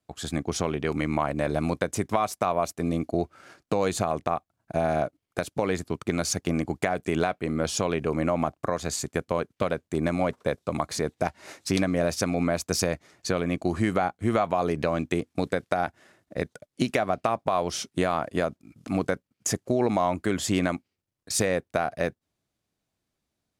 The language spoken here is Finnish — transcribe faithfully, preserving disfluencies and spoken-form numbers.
niin kuin Solidiumin maineelle, mutta sitten vastaavasti niin kuin toisaalta ää, tässä poliisitutkinnassakin niin kuin käytiin läpi myös Solidiumin omat prosessit ja to, todettiin ne moitteettomaksi, että siinä mielessä mun mielestä se, se oli niin kuin hyvä, hyvä validointi, mutta että, että ikävä tapaus, ja, ja, mutta että se kulma on kyllä siinä se, että, että